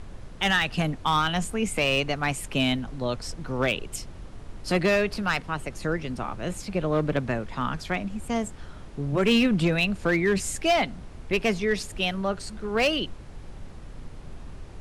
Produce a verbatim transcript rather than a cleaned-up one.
And I can honestly say that my skin looks great. So I go to my plastic surgeon's office to get a little bit of Botox, right? And he says, what are you doing for your skin? Because your skin looks great.